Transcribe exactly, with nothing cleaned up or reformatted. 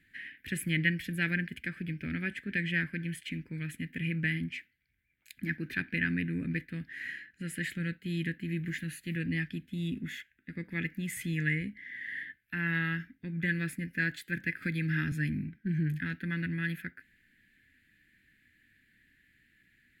Přesně den před závodem teďka chodím toho novačku, takže já chodím s činkou vlastně trhy bench, nějakou třeba pyramidu, aby to zase šlo do té do té výbušnosti, do nějaký té už jako kvalitní síly. A obden vlastně ta čtvrtek chodím házení. Mm-hmm. Ale to má normálně fakt